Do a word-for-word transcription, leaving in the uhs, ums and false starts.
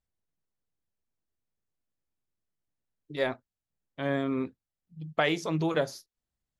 Ya. Em, país Honduras.